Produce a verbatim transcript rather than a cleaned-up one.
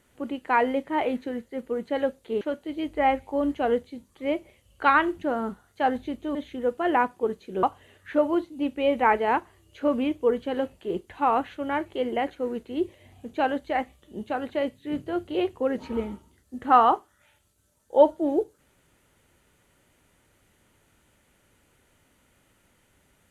গল্পটি কার লেখা? এই চরিত্রের পরিচালক কে? সত্যজিৎ রায়ের কোন চলচ্চিত্রে কান চলচ্চিত্র শিরোপা লাভ করেছিল? সবুজ দ্বীপের রাজা ছবির পরিচালক কে? ঠ সোনার কেল্লা ছবিটি চলচ্চিত্রিত কে করেছিলেন? ঢ অপু